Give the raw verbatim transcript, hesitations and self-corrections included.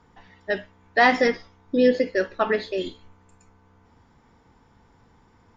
and Benson Music Publishing.